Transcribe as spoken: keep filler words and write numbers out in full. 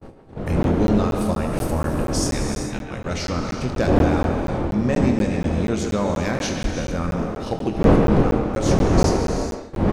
And you will not find farmed salmon at my restaurant. I took that down many, many, many years ago, and I actually took that down in a public restaurants.